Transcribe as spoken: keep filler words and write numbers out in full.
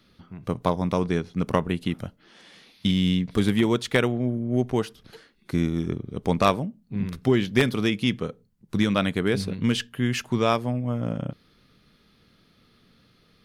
uhum. para, para apontar o dedo na própria equipa. E depois havia outros que era o, o oposto, que apontavam, uhum. depois dentro da equipa podiam dar na cabeça, uhum. mas que escudavam a...